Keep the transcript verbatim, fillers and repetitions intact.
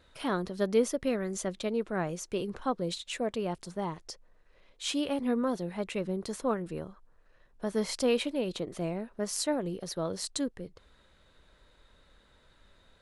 account of the disappearance of Jenny Brice being published shortly after that. She and her mother had driven to Thornville, but the station agent there was surly as well as stupid.